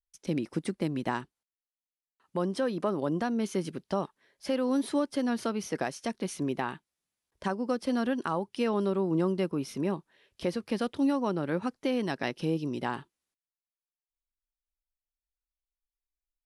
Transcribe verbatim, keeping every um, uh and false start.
시스템이 구축됩니다. 먼저 이번 원단 메시지부터 새로운 수어 채널 서비스가 시작됐습니다. 다국어 채널은 아홉 개의 언어로 운영되고 있으며 계속해서 통역 언어를 확대해 나갈 계획입니다.